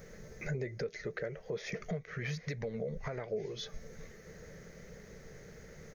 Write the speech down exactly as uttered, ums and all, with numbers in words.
Anecdote locale reçut en plus des bonbons à la rose.